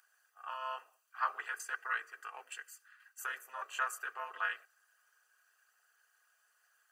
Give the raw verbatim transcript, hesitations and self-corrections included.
um, how we have separated the objects. So it's not just about like